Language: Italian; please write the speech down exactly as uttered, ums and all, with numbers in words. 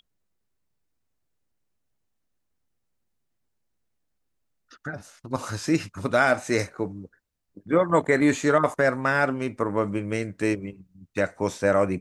Ma sì, può darsi, ecco. Il giorno che riuscirò a fermarmi, probabilmente mi, ci accosterò di